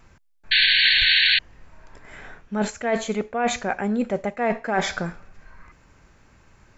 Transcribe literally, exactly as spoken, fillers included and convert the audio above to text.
морская черепашка анита такая кашка